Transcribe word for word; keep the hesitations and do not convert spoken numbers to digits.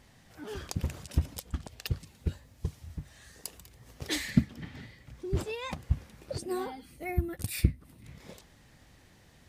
Can you see it? It's not very much.